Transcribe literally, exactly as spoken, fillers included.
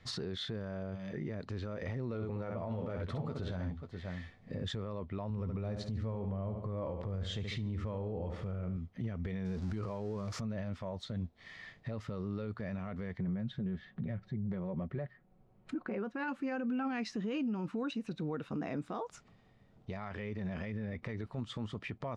Dus uh, ja, het is wel heel leuk om daar allemaal bij betrokken te zijn. Uh, zowel op landelijk beleidsniveau, maar ook uh, op uh, sectieniveau of uh, ja, binnen het bureau uh, van de N V A L zijn heel veel leuke en hardwerkende mensen. Dus ja, ik ben wel op mijn plek. Oké, okay, wat waren voor jou de belangrijkste redenen om voorzitter te worden van de N V A L? Ja, redenen, redenen. Kijk, er komt soms op je pad